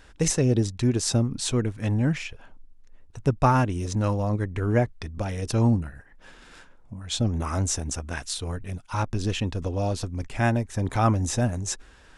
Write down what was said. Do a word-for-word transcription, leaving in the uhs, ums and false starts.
They say it is due to some sort of inertia, that the body is no longer directed by its owner, or some nonsense of that sort in opposition to the laws of mechanics and common sense.